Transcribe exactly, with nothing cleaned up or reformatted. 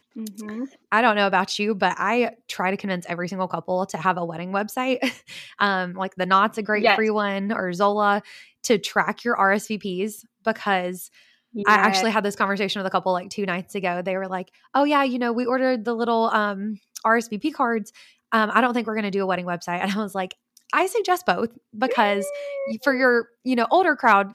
Mm-hmm. I don't know about you, but I try to convince every single couple to have a wedding website. um, like the Knot's a great yes. free one, or Zola, to track your R S V Ps, because yes. I actually had this conversation with a couple like two nights ago. They were like, oh yeah, you know, we ordered the little um, R S V P cards. Um, I don't think we're going to do a wedding website. And I was like, I suggest both, because for your, you know, older crowd,